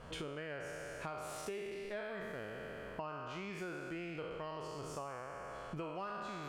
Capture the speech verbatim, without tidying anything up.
to Emmaus have staked everything on Jesus being the promised Messiah, the one to